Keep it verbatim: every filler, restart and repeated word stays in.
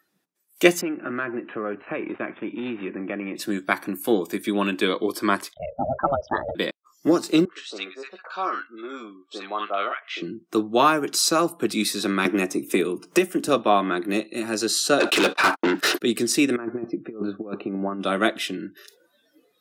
Getting a magnet to rotate is actually easier than getting it to move back and forth if you want to do it automatically. What's interesting is if the current moves in one direction, the wire itself produces a magnetic field. Different to a bar magnet, it has a circular pattern, but you can see the magnetic field is working in one direction.